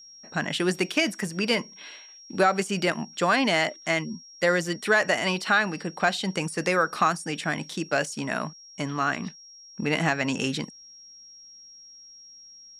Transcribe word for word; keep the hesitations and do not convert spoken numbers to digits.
punished. It was the kids because we didn't, we obviously didn't join it. And there was a threat that any time we could question things. So they were constantly trying to keep us, you know, in line. We didn't have any agents.